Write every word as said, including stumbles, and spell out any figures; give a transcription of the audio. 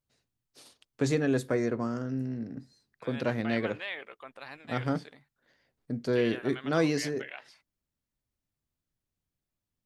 Pues sí, en el Spider-Man con El traje Spider-Man negro. negro, con traje negro, Ajá. sí. Sí, Entonces, yo eh, también me no, lo y jugué en ese, Pegaso.